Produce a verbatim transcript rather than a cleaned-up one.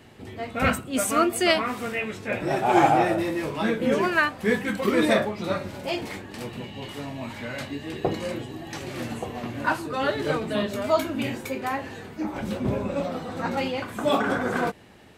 И слънце. И луна. Аз горе ли да отрежа? Водовие сега. Ама ед.